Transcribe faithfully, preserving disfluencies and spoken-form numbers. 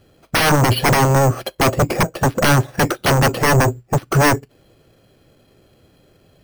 Then the shadow moved, but he kept his eyes fixed on the table, his grip